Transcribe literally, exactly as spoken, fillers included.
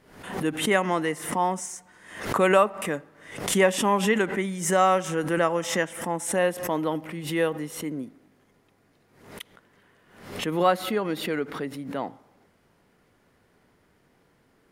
de Pierre Mendès France, colloque qui a changé le paysage de la recherche française pendant plusieurs décennies. Je vous rassure, Monsieur le Président,